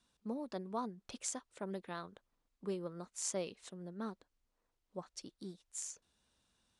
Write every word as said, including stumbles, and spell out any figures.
More than one picks up from the ground, we will not say from the mud, what he eats.